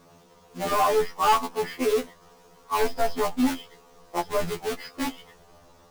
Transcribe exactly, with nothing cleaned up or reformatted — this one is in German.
Wenn man eine Sprache versteht, heißt das noch nicht, dass man sie gut spricht.